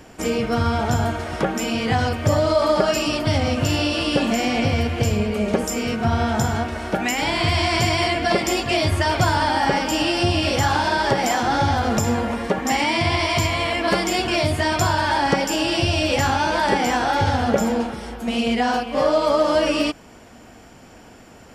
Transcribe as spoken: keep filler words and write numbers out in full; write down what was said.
सिवा मेरा कोई नहीं है तेरे सिवा, मैं बन के सवारी आया हूँ, मैं बन के सवारी आया हूँ, मेरा कोई